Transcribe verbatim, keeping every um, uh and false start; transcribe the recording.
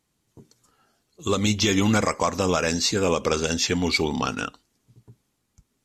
La mitja lluna recorda l'herència de la presència musulmana.